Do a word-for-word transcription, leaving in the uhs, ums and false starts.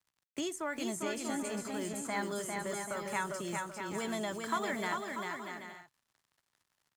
These organizations include San Luis Obispo County's Women of Color Network,